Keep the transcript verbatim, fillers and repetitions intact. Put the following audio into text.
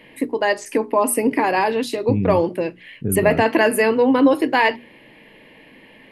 Dificuldades que eu possa encarar, já chego Sim, pronta. Você vai estar exato. trazendo uma novidade